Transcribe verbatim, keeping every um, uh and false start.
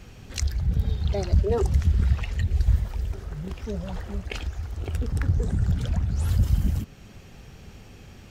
ได้แล้วพี่น้อง